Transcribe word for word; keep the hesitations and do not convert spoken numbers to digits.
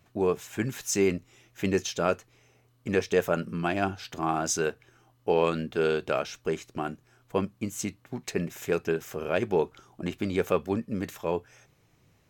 Uhr fünfzehn findet statt in der Stefan-Meyer-Straße und äh, da spricht man vom Institutenviertel Freiburg. Und ich bin hier verbunden mit Frau